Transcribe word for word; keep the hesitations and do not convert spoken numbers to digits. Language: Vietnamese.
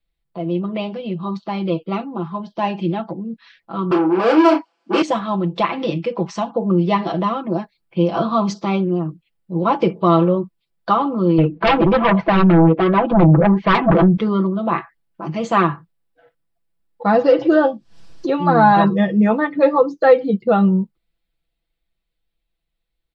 Tại vì Măng Đen có nhiều homestay đẹp lắm, mà homestay thì nó cũng uh, mình lớn á, biết sao không, mình trải nghiệm cái cuộc sống của người dân ở đó nữa. Thì ở homestay là quá tuyệt vời luôn. Có người có những cái homestay mà người ta nấu cho mình bữa ăn sáng bữa ăn trưa luôn đó bạn. Bạn thấy sao? Quá dễ thương. Nhưng Ừ, mà còn nếu mà thuê homestay thì thường